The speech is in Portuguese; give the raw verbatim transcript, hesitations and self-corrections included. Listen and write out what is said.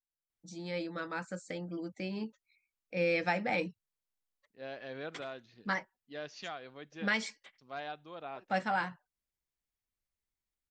e uma massa sem glúten é, vai bem. É, é verdade. Mas, E assim, ó, eu vou dizer, mas tu vai adorar, pode tá? falar.